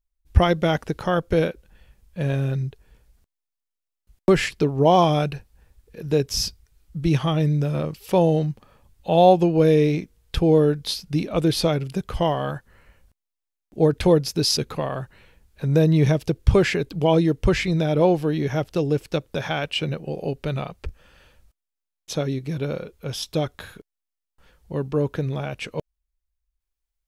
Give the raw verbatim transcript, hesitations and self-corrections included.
pry back the carpet and push the rod that's behind the foam all the way towards the other side of the car or towards the car. And then you have to push it. While you're pushing that over, you have to lift up the hatch and it will open up. That's how you get a, a stuck or broken latch open.